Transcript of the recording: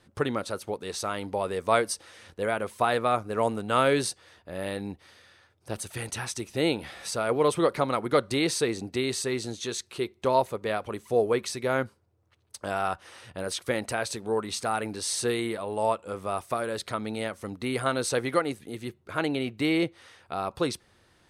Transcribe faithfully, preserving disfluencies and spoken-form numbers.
Pretty much that's what they're saying by their votes. They're out of favour, they're on the nose, and that's a fantastic thing. So what else we got coming up? We've got deer season. Deer season's just kicked off about probably four weeks ago. Uh, and it's fantastic. We're already starting to see a lot of uh, photos coming out from deer hunters. So if you've got any, if you're hunting any deer, uh, please